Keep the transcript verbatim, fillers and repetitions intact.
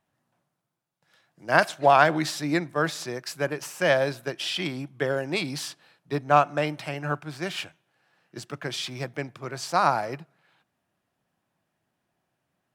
And that's why we see in verse six that it says that she, Berenice, did not maintain her position. It's because she had been put aside